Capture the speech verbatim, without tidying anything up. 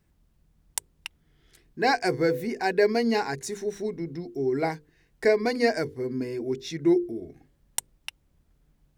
Ne eʋevi aɖe menya atiƒuƒu ɖuɖu o la, ke menye eʋe mee wòtsi ɖo o.